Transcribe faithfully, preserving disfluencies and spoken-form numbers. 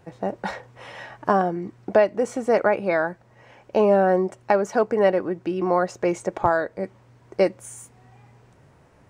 with it. um, but this is it right here. And I was hoping that it would be more spaced apart. It, it's